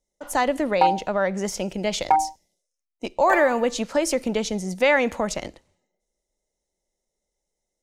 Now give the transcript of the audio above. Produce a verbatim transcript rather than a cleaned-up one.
outside of the range of our existing conditions. The order in which you place your conditions is very important.